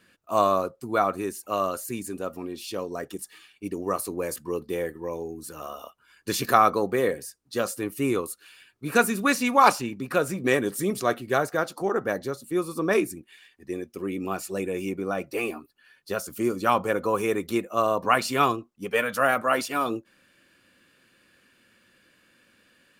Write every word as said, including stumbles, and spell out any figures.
uh, throughout his uh, seasons up on his show. Like it's either Russell Westbrook, Derrick Rose, uh, the Chicago Bears, Justin Fields, because he's wishy-washy, because he, man, it seems like you guys got your quarterback. Justin Fields is amazing. And then three months later, he'd be like, damn, Justin Fields, y'all better go ahead and get uh, Bryce Young. You better draft Bryce Young.